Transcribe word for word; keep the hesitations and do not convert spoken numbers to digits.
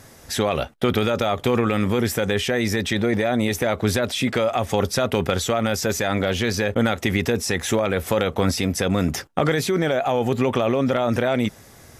sexuală. Totodată, actorul în vârstă de șaizeci și doi de ani este acuzat și că a forțat o persoană să se angajeze în activități sexuale fără consimțământ. Agresiunile au avut loc la Londra între anii